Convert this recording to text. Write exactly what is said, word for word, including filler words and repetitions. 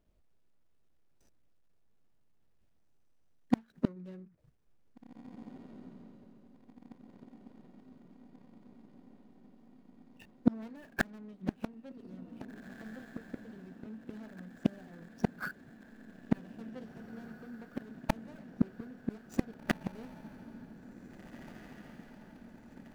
Também. هو أنا أنا مش باحب ال يعني أنا باحب الكتب اللي بيكون فيها رومانسية أوي بصراحة، أنا باحب الحاجة إن أنا أكون باقرا الحاجة ويكون بيحصل أحداث